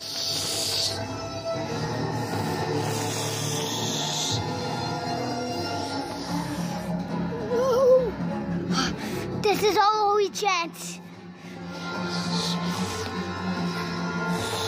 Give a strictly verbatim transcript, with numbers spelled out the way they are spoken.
This is our only chance.